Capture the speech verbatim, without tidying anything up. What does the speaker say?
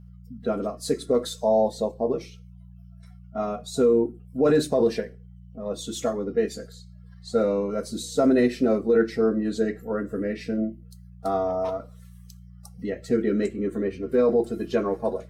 done about six books, all self-published. Uh, so what is publishing? Well, let's just start with the basics. So that's a dissemination of literature, music, or information, uh, the activity of making information available to the general public.